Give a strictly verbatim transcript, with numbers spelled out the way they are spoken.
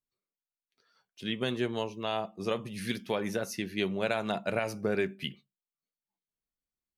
Czyli będzie można zrobić wirtualizację VMware'a na Raspberry Pi.